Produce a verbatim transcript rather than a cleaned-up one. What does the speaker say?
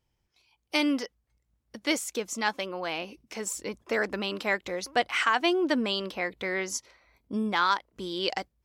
And this gives nothing away, because they're the main characters, but having the main characters not be a